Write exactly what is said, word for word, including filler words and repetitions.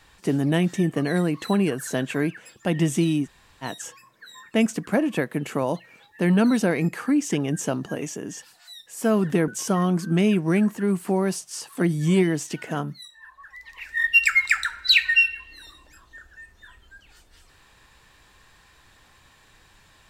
in the nineteenth and early twentieth century by disease bats. Thanks to predator control, their numbers are increasing in some places, so their songs may ring through forests for years to come.